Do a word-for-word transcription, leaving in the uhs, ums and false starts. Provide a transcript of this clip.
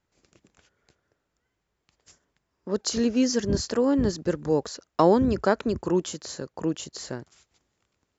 вот телевизор настроен на sberbox а он никак не крутится крутится